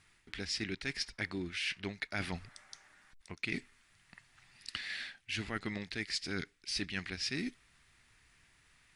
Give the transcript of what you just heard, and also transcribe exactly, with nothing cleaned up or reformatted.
Placer le texte à gauche, donc avant. OK. Je vois que mon texte s'est bien placé.